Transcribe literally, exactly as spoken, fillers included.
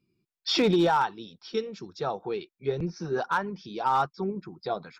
叙利亚礼天主教会源自安提阿宗主教的